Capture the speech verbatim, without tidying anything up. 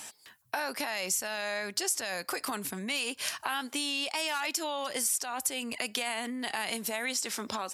Okay, so just a quick one from me. Um, the A I tour is starting again uh, in various different parts